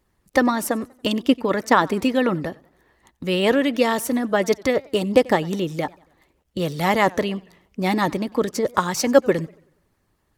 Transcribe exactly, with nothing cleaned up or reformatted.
അടുത്ത മാസം എനിക്ക് കുറച്ച് അതിഥികളുണ്ട്. വേറൊരു ഗ്യാസിന് ബജറ്റ് എന്റെ കയ്യിലില്ല. എല്ലാ രാത്രിയും ഞാൻ അതിനെക്കുറിച്ച് ആശങ്കപ്പെടുന്നു.